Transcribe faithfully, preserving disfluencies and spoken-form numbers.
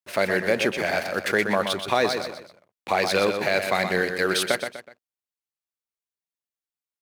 Pathfinder Adventure Path are trademarks of Paizo. Paizo, Pathfinder, their respective